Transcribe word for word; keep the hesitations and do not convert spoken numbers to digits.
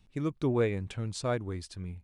He looked away and turned sideways to me.